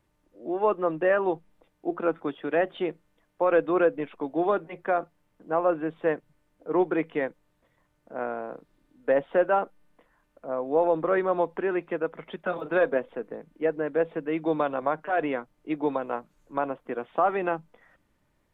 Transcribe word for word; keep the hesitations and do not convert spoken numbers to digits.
U uvodnom delu ukratko ću reći, pored uredničkog uvodnika nalaze se rubrike e, beseda. E, u ovom broju imamo prilike da pročitamo dve besede. Jedna je beseda igumana Makarija, igumana manastira Savina,